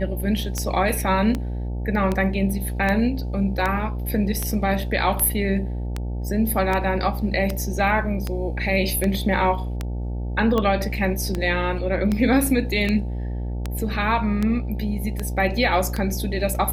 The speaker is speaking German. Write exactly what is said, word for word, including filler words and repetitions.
ihre Wünsche zu äußern. Genau, und dann gehen sie fremd. Und da finde ich es zum Beispiel auch viel sinnvoller, dann offen und ehrlich zu sagen, so, hey, ich wünsche mir auch, andere Leute kennenzulernen oder irgendwie was mit denen zu haben. Wie sieht es bei dir aus? Kannst du dir das auch